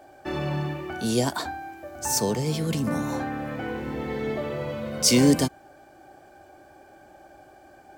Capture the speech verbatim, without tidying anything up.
いや、それよりも住宅